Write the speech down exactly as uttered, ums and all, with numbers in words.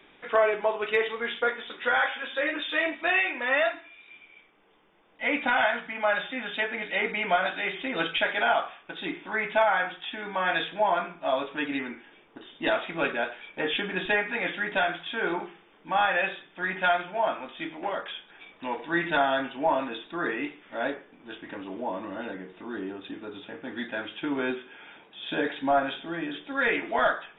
Product multiplication with respect to subtraction is saying the same thing, man. A times B minus C is the same thing as A B minus A C. Let's check it out. Let's see. three times two minus one. Oh, let's make it even. Let's, yeah, let's keep it like that. It should be the same thing as three times two minus three times one. Let's see if it works. No, three times one is three, right? This becomes a one, right? I get three. Let's see if that's the same thing. three times two is six minus three is three. It worked.